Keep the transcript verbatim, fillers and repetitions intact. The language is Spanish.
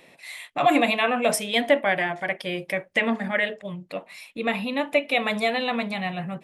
Vamos a imaginarnos lo siguiente para, para que captemos mejor el punto. Imagínate que mañana en la mañana en las noticias